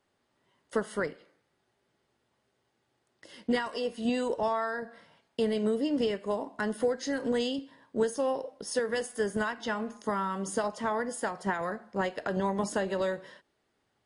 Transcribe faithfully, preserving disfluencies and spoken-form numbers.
for free. Now, if you are in a moving vehicle, unfortunately, whistle service does not jump from cell tower to cell tower like a normal cellular